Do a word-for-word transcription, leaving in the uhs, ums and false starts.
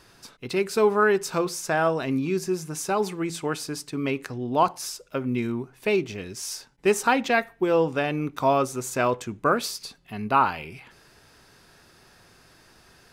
It takes over its host cell and uses the cell's resources to make lots of new phages. This hijack will then cause the cell to burst and die.